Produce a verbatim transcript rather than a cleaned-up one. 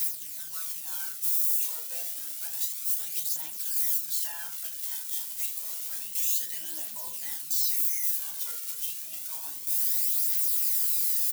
that we've been working on for a bit, and I'd like to, like to thank the staff and, and, and the people that were interested in it at both ends uh, for, for keeping it going.